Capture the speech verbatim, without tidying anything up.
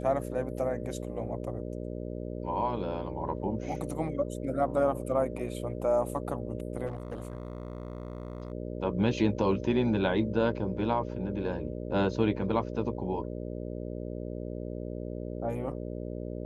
تعرف لعيبة طلائع الجيش كلهم أعتقد. اه لا انا ما اعرفهمش. ممكن تكون مجربتش إن اللاعب ده يلعب في طلائع الجيش، فأنت فكر بطريقة مختلفة. طب ماشي، انت قلت لي ان اللعيب ده كان بيلعب في النادي الاهلي، آه سوري كان بيلعب في التلاتة الكبار. أيوه.